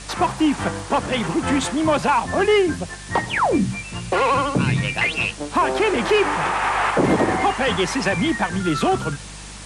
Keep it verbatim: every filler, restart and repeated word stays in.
Sportif, Popeye, Brutus, Mimosa, Olive. Ah, j'ai gagné. Ah, quelle équipe! Popeye et ses amis parmi les autres